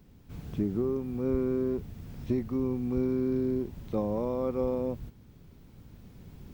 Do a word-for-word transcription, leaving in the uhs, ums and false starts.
지금의 지금의 따라